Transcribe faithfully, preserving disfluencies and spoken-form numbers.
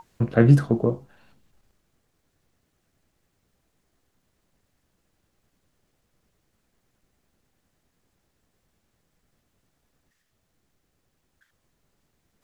contre la vitre, quoi.